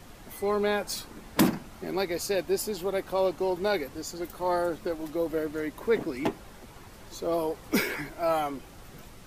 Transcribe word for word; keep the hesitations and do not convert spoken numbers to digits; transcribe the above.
floor mats. And like I said, this is what I call a gold nugget. This is a car that will go very, very quickly. So um,